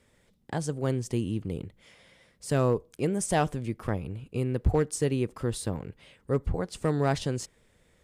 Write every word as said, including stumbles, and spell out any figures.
as of Wednesday evening. So, in the south of Ukraine, in the port city of Kherson, reports from Russians